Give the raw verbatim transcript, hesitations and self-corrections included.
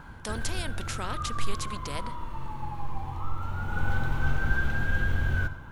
Dante and Petrarch appear to be dead.